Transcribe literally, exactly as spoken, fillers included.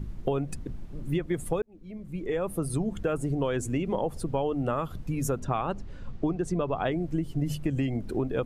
Und wir, wir folgen ihm, wie er versucht, da sich ein neues Leben aufzubauen nach dieser Tat und es ihm aber eigentlich nicht gelingt. Und er